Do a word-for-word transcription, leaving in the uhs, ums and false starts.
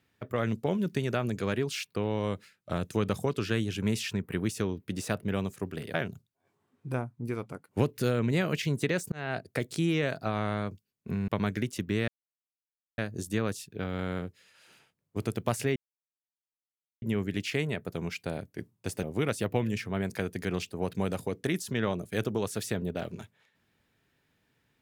Я правильно помню, ты недавно говорил, что э, твой доход уже ежемесячный превысил пятьдесят миллионов рублей, правильно? Да, где-то так. Вот э, мне очень интересно, какие э, помогли тебе сделать э, вот это последнее увеличение, потому что ты достаточно вырос. Я помню еще момент, когда ты говорил, что вот мой доход тридцать миллионов, и это было совсем недавно.